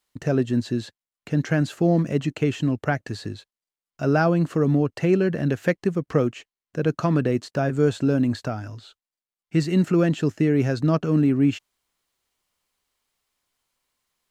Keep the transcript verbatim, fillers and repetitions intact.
intelligences can transform educational practices, allowing for a more tailored and effective approach that accommodates diverse learning styles. His influential theory has not only reshaped